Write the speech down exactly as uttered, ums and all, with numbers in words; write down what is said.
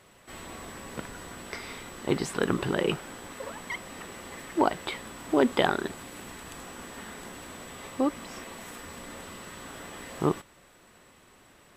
I just let him play. What? What, darling? Whoops. Oh.